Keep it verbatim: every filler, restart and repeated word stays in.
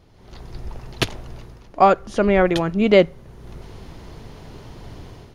Oh, somebody already won. You did.